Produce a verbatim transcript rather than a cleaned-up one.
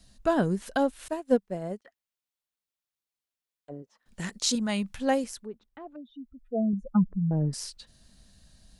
both a feather bed that she may place whichever she prefers uppermost.